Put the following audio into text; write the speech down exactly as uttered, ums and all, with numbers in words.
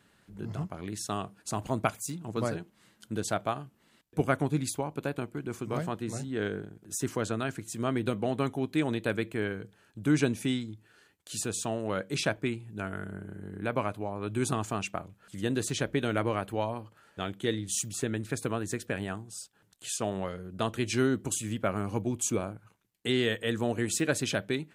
de, mm-hmm. d'en parler sans, sans prendre parti, on va ouais. dire, de sa part. Pour raconter l'histoire, peut-être un peu de Football ouais, Fantasy, ouais. Euh, c'est foisonnant, effectivement. Mais d'un, bon, d'un côté, on est avec euh, deux jeunes filles qui se sont euh, échappées d'un laboratoire, deux enfants, je parle, qui viennent de s'échapper d'un laboratoire dans lequel ils subissaient manifestement des expériences, qui sont euh, d'entrée de jeu poursuivis par un robot tueur. Et euh, elles vont réussir à s'échapper,